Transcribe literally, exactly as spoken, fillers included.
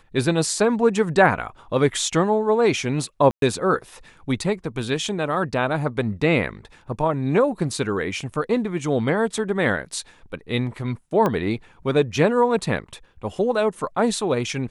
is an assemblage of data of external relations of this earth. We take the position that our data have been damned upon no consideration for individual merits or demerits, but in conformity with a general attempt to hold out for isolation